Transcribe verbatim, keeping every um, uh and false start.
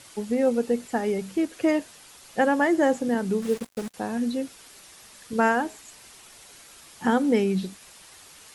ouvir, eu vou ter que sair aqui, porque era mais essa minha dúvida que foi tarde, mas amei.